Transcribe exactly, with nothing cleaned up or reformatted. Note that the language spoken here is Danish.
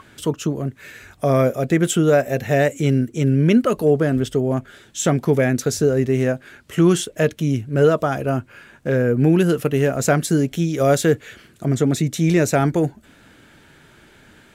strukturen, og, og det betyder at have en, en mindre gruppe af investorer, som kunne være interesseret i det her, plus at give medarbejdere øh, mulighed for det her, og samtidig give også, om man så må sige, Geely og Sampo